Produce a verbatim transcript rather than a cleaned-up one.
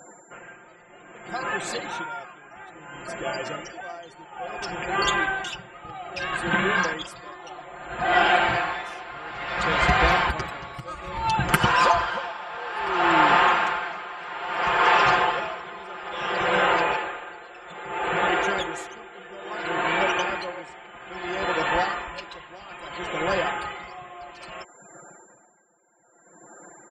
conversation out there between these guys. I realize that both of them are roommates.